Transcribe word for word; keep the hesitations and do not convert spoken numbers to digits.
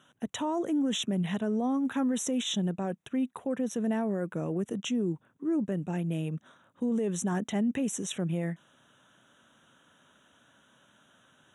A tall Englishman had a long conversation about three-quarters of an hour ago with a Jew, Reuben by name, who lives not ten paces from here.